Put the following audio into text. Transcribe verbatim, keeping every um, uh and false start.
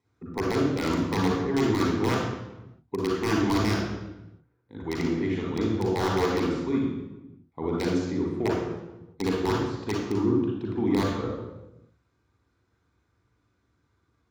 prevent them from appearing when dressed, would return to my net, and waiting patiently until all were again asleep, I would then steal forth, and at once take the route to Puyaka.